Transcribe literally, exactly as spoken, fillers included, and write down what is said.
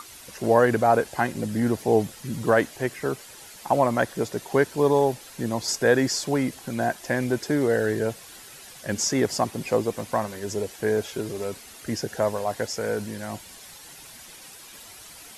that's worried about it painting a beautiful, great picture. I want to make just a quick little, you know, steady sweep in that ten to two area and see if something shows up in front of me. Is it a fish? Is it a piece of cover? Like I said, you know.